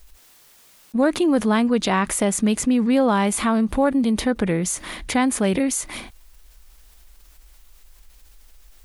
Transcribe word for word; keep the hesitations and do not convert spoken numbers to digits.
Working with language access makes me realize how important interpreters, translators,